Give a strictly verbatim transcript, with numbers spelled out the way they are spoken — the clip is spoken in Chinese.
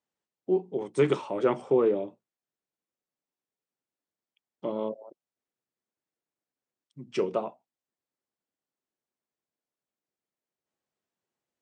我我这个好像会哦。呃，九道。